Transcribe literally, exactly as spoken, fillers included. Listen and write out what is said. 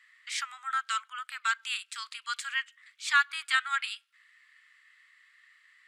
সমমনা দলগুলোকে বাদ দিয়ে চলতি বছরের সাতই জানুয়ারি